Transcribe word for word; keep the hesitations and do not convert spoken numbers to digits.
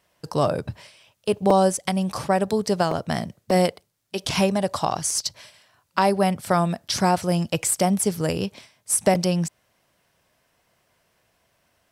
the globe. It was an incredible development, but it came at a cost. I went from traveling extensively, spending